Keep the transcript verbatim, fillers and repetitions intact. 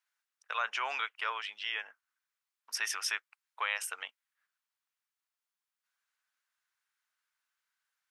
sei lá, Djonga, que é hoje em dia, né? Não sei se você conhece também.